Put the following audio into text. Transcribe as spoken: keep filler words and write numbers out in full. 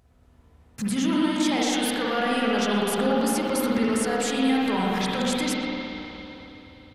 В дежурную часть Шуйского района Жамбылской области поступило сообщение о том, что четыре